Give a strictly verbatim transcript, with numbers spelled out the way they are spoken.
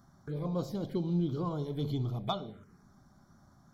Le ramasser un saumon grand avec une rabale.